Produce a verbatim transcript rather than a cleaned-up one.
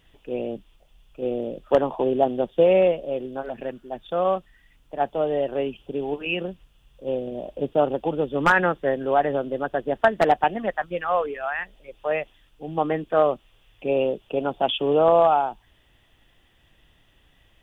que, que fueron jubilándose, él no los reemplazó, trató de redistribuir eh, esos recursos humanos en lugares donde más hacía falta. La pandemia también, obvio, ¿eh? Fue un momento que, que nos ayudó a